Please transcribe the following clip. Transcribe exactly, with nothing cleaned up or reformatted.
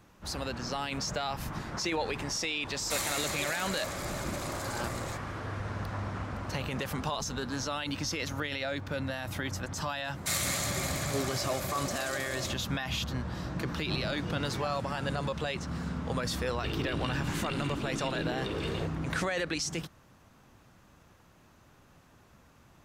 Some of the design stuff, see what we can see, just so kind of looking around it. Um, taking different parts of the design, you can see it's really open there through to the tyre. All this whole front area is just meshed and completely open as well behind the number plate. Almost feel like you don't want to have a front number plate on it there. Incredibly sticky.